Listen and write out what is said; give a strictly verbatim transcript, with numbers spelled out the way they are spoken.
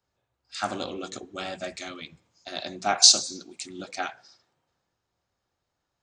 have a little look at where they're going. Uh, and that's something that we can look at